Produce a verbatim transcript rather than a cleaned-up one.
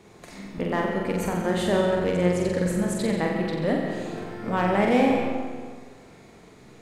പിള്ളേർക്കൊക്കെ ഒരു സന്തോഷമാവുമെന്ന് വിചാരിച്ചൊരു Christmas tree ഉണ്ടാക്കിയിട്ടുണ്ട്. വളരെ